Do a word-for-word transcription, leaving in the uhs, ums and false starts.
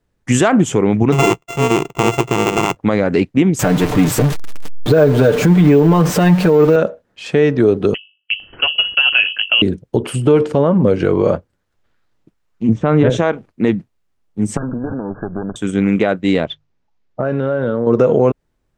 Güzel bir soru mu? Bunu aklıma geldi. Ekleyeyim mi sence quiz'e? Güzel güzel. Çünkü Yılmaz sanki orada şey diyordu. otuz dört falan mı acaba? İnsan yaşar ne insan bilir ne yaşadığını sözünün geldiği yer. Aynen aynen. Orada orada